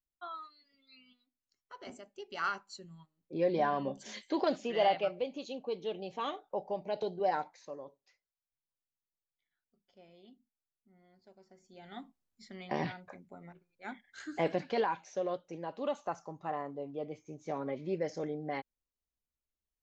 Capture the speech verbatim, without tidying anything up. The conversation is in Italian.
mm, vabbè, se a te piacciono, Io li mm, amo. c'è Tu nessun considera che problema. venticinque giorni fa ho comprato due axolot. Ok, mm, non so cosa siano, sono ignorante Ecco. un po' in materia. È perché l'axolot in natura sta scomparendo, è in via di estinzione, vive solo in me.